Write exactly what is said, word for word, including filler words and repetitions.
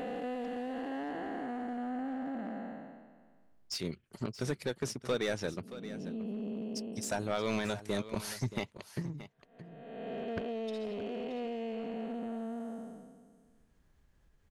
Sí, entonces creo que sí podría hacerlo. Quizás lo hago en menos tiempo.